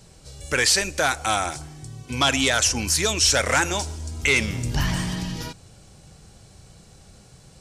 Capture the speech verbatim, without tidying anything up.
presenta a María Asunción Serrano en